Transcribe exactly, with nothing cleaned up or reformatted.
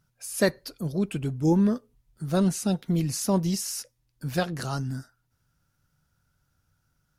sept route de Beaume, vingt-cinq mille cent dix Vergranne